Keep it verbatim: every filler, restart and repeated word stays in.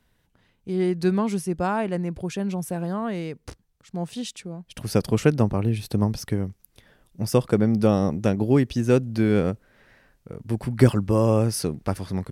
Et demain, je sais pas, et l'année prochaine, j'en sais rien, et pff, je m'en fiche, tu vois. Je trouve ça trop chouette d'en parler, justement, parce que on sort quand même d'un, d'un gros épisode de euh, beaucoup girl boss, pas forcément que